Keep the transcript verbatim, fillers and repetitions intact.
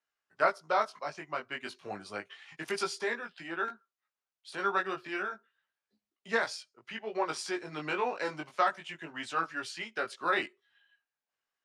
That's that's I think my biggest point is like if it's a standard theater, standard regular theater, yes, people want to sit in the middle, and the fact that you can reserve your seat, that's great.